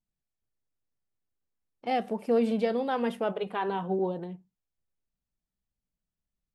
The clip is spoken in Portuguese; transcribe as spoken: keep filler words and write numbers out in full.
É, porque hoje em dia não dá mais para brincar na rua, né?